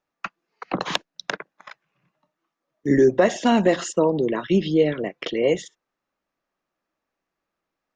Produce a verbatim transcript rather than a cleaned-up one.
Le bassin versant de la rivière la Claise